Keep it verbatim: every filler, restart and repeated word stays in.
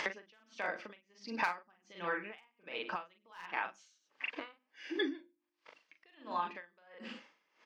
There's a jump start from existing power plants in order to activate, causing blackouts. Good in the long term, but